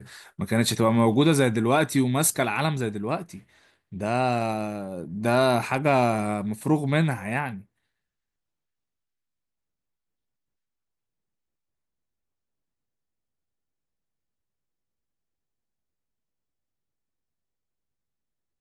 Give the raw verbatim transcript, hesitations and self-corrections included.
ما كانتش هتبقى موجودة زي دلوقتي وماسكة العالم زي دلوقتي. ده ده حاجة مفروغ منها يعني.